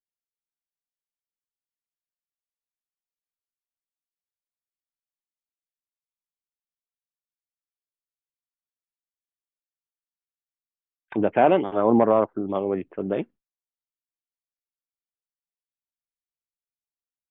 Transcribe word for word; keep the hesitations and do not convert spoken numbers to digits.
ده فعلا انا اول مره اعرف المعلومه دي، تصدقي؟